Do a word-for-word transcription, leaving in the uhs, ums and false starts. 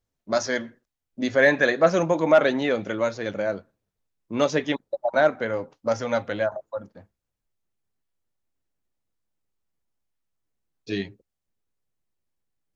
Va a ser diferente, va a ser un poco más reñido entre el Barça y el Real. No sé quién va a ganar, pero va a ser una pelea más fuerte. Sí.